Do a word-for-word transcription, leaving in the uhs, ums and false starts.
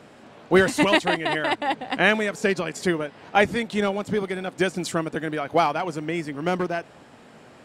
We are sweltering in here. And we have stage lights too, but I think, you know, once people get enough distance from it, they're going to be like, wow, that was amazing. Remember that